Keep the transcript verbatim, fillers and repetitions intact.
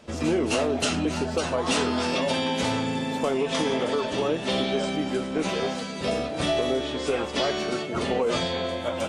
It's new. Why don't you pick this up by ear? No. Just by listening to her play. She just, she just did this. And then she said, it's my church, your voice.